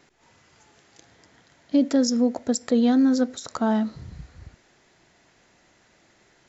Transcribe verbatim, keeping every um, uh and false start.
это звук постоянно запуская